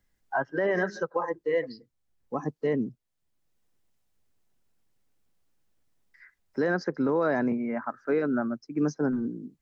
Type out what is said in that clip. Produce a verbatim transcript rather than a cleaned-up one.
هتلاقي نفسك واحد تاني، واحد تاني. تلاقي نفسك اللي هو يعني حرفيا لما تيجي مثلا